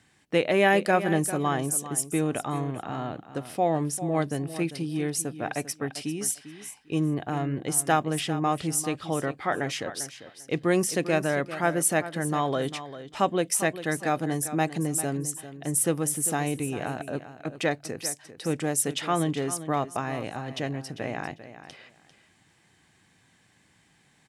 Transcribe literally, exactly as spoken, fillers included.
The A I Governance Alliance is built on uh, the forum's more than fifty years of uh, expertise in um, establishing multi-stakeholder partnerships. It brings together private sector knowledge, public sector governance mechanisms, and civil society uh, objectives to address the challenges brought by uh, generative A I.